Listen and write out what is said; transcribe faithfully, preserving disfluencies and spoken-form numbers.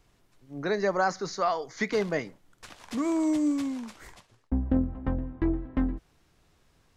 Um grande abraço, pessoal. Fiquem bem. Uh!